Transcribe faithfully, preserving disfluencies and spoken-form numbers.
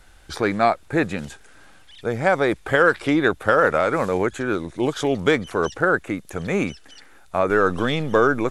Obviously not pigeons. They have a parakeet or parrot, I don't know which it is. It looks a little big for a parakeet to me. Uh, they're a green bird. Look